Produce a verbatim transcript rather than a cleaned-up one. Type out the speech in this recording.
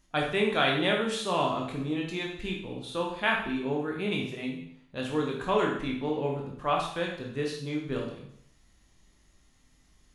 I think I never saw a community of people so happy over anything as were the colored people over the prospect of this new building.